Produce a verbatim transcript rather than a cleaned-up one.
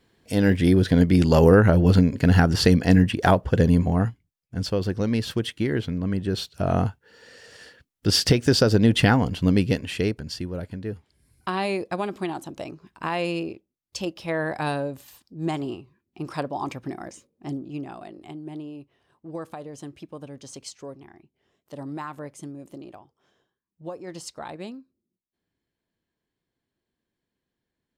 energy was going to be lower. I wasn't going to have the same energy output anymore. And so I was like, let me switch gears and let me just, uh, let's take this as a new challenge. Let me get in shape and see what I can do. I, I want to point out something. I take care of many incredible entrepreneurs and, you know, and, and many warfighters and people that are just extraordinary, that are mavericks and move the needle. What you're describing